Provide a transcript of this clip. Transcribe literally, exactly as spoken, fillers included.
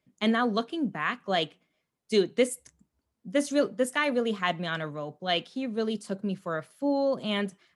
And now looking back, like, dude, this this real this guy really had me on a rope. Like, he really took me for a fool. And